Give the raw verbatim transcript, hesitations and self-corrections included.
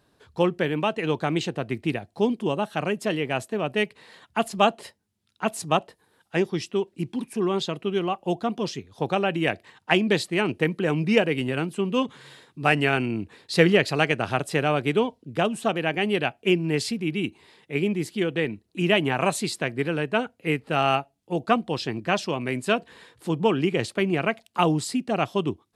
Kolperen bat edo kamisetatik tira. Kontua da jarraitzaile gazte batek atz bat, atz bat, hain justu, ipurtzuloan sartu diola Okamposi, jokalariak, hainbestean, temple handiarekin erantzun du, baina Sevillak salaketa jartzea erabaki du, gauza bera gainera En-Nesyri egin dizkioten irain arrazistak direla eta, eta Okamposen kasuan behintzat, futbol liga espainiarrak auzitara jodu.